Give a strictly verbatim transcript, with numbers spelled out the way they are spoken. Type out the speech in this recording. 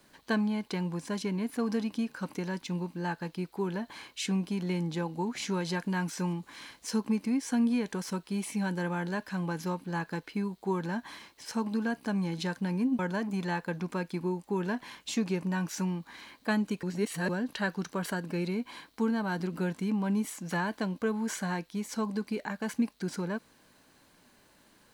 Tamye Tengbusa Jene Saudari Kaptela Jungup Lakaki Kola, Shungi Lenjogo, Shuajak Nangsung, Sokmitu, Sangi Atosoki, Sihandarwarla, Kangbazob Laka Piu Kola, Sokdula Tamya Jaknangin, Barla, Dilaka Dupakigo Kola, Shugev Nangsung, Kantikus de Sawal, Thakur Prasad Gaire, Purna Badur Gerti, Manis Zatang Prabhu Sahaki, Sokduki Akasmik Tusola.